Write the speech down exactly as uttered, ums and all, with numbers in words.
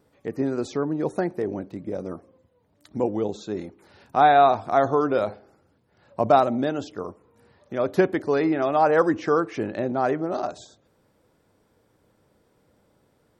At the end of the sermon, you'll think they went together, but we'll see. I uh, I heard uh, about a minister. You know, typically, you know, not every church and, and not even us